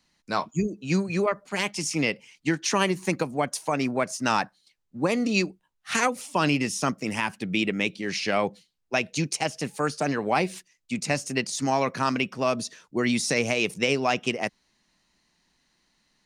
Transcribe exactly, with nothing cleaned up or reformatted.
No. You you you are practicing it. You're trying to think of what's funny, what's not. When do you how funny does something have to be to make your show? Like, do you test it first on your wife? Do you test it at smaller comedy clubs where you say, hey, if they like it at